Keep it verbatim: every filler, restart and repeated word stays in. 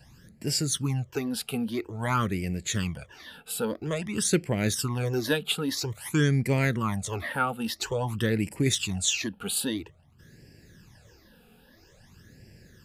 This is when things can get rowdy in the chamber. So it may be a surprise to learn there's actually some firm guidelines on how these twelve daily questions should proceed.